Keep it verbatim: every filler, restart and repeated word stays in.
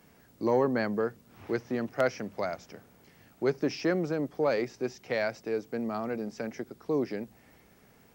lower member with the impression plaster. With the shims in place, this cast has been mounted in centric occlusion